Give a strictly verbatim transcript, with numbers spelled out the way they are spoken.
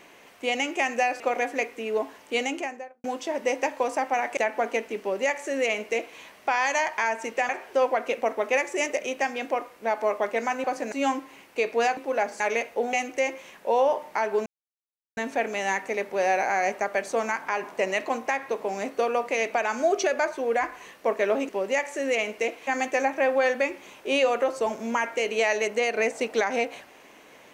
Tienen que andar con reflectivo, tienen que andar muchas de estas cosas para evitar cualquier tipo de accidente, para así todo cualquier, por cualquier accidente y también por, la, por cualquier manipulación que pueda acumularle un ente o alguna enfermedad que le pueda dar a esta persona al tener contacto con esto, lo que para muchos es basura, porque los tipos de accidentes realmente las revuelven y otros son materiales de reciclaje.